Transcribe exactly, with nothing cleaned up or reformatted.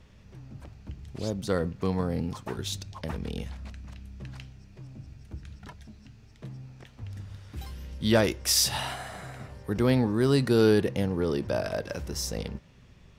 Webs are Boomerang's worst enemy. Yikes. We're doing really good and really bad at the same time.